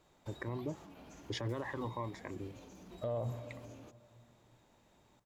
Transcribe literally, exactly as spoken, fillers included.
الكلام ده، وشغالة حلو خالص يعني. اه